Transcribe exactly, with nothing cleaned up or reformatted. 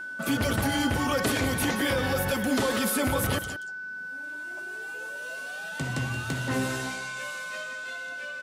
Пидор, ты Буратино, тебе ластай бумаги, все мозги.